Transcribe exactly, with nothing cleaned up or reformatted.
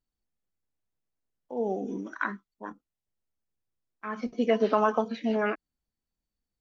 ও আচ্ছা। আচ্ছা ঠিক আছে, তোমার কথা শুনে